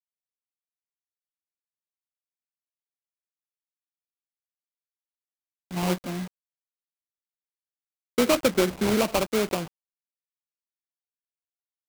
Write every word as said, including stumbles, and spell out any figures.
Okay. Fíjate que sí, la parte de